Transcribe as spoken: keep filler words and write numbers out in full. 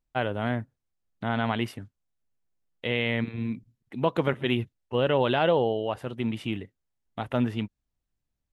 Claro, también. No, no, malísimo. Em, ¿vos qué preferís? ¿Poder volar o hacerte invisible? Bastante simple.